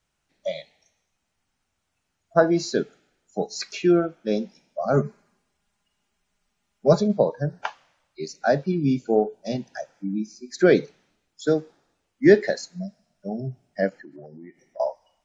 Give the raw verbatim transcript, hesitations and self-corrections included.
and private server for secure LAN environment. What's important is I P v four and I P v six rating, so your customer don't have to worry about